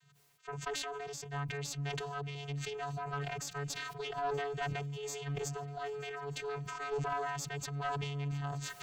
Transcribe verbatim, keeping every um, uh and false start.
From functional medicine doctors to mental well-being and female hormone experts, we all know that magnesium is the one mineral to improve all aspects of well-being and health.